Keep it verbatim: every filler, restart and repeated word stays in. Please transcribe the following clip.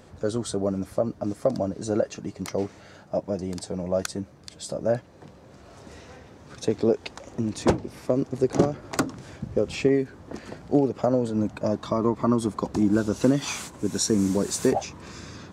There's also one in the front, and the front one is electrically controlled up by the internal lighting, just up there. If we take a look into the front of the car, I'll be able to show you all the panels, and the uh, car door panels have got the leather finish with the same white stitch.